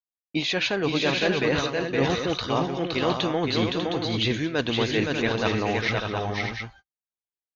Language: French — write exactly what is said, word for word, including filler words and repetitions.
Il chercha le regard d'Albert, le rencontra, et lentement dit « J'ai vu mademoiselle Claire d'Arlange.